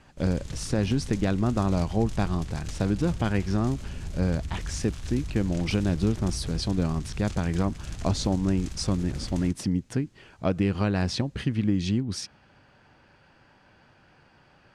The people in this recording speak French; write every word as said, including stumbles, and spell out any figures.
euh, s'ajustent également dans leur rôle parental. Ça veut dire, par exemple, euh, accepter que mon jeune adulte en situation de handicap, par exemple, a son, son, son intimité, a des relations privilégiées aussi.